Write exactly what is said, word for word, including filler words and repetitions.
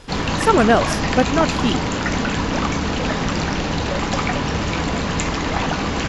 Someone else, but not he.